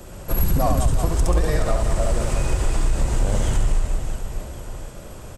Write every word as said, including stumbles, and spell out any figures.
No, no, put, put it in.